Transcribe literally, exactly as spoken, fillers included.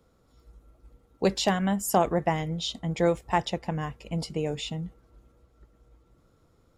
Witchama sought revenge and drove Pachacamac into the ocean.